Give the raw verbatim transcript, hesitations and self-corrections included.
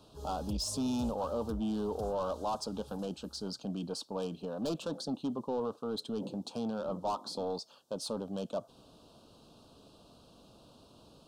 Uh, the scene or overview or lots of different matrices can be displayed here. A matrix in Cubicle refers to a container of voxels that sort of make up